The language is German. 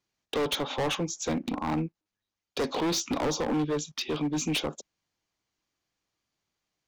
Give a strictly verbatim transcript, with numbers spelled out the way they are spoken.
deutscher Forschungszentren an, der größten außeruniversitären Wissenschafts-